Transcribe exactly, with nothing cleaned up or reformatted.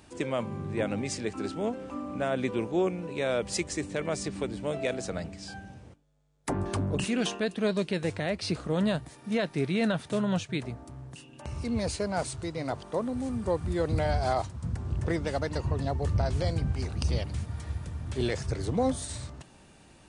σύστημα διανομής ηλεκτρισμού να λειτουργούν για ψήξη, θέρμανση, φωτισμό και άλλες ανάγκες. Ο κύριος Πέτρου εδώ και δεκαέξι χρόνια διατηρεί ένα αυτόνομο σπίτι. Είμαι σε ένα σπίτι αυτόνομο, το οποίο πριν δεκαπέντε χρόνια πόρτα δεν υπήρχε ηλεκτρισμός.